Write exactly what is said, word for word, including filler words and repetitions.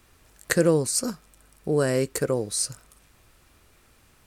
kör olsa och är kör olsa.